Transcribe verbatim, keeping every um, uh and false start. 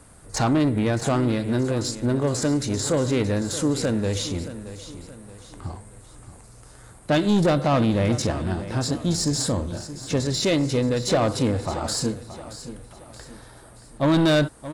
场面比较庄严，能够能够升起受戒人殊胜的行。好，但依照道理来讲呢，它是一时受的，就是现前的教戒法师。我们呢